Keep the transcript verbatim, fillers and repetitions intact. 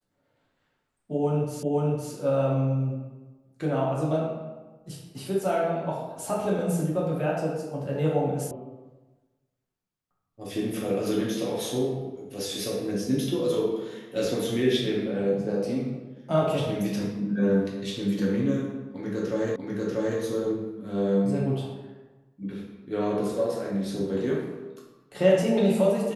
Und und, ähm, genau, also man ich ich würde sagen, auch Supplements sind überbewertet und Ernährung ist Auf jeden Fall. Also nimmst du auch so, was für Supplements nimmst du? Also erstmal zu mir, ich nehme äh, Kreatin, Ah, ich okay. nehme Vitamin, äh, ich nehme Vitamine, Omega drei, Omega drei Säuren. Sehr Ähm, gut. ja, das war's eigentlich so bei dir. Kreatin bin ich vorsichtig.